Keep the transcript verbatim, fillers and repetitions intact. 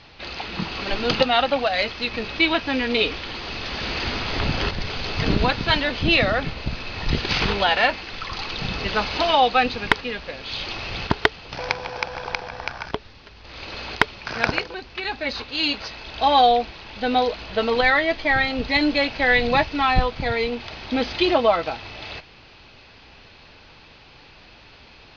I'm going to move them out of the way so you can see what's underneath. And what's under here, the lettuce, is a whole bunch of mosquito fish. Now these mosquito fish eat all the, mal the malaria-carrying, dengue-carrying, West Nile-carrying mosquito larvae.